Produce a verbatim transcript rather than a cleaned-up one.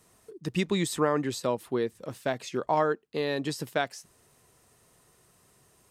the people you surround yourself with affects your art and just affects